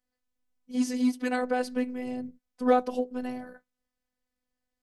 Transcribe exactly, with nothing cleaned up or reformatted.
He's, he's been our best big man throughout the Holtmann era.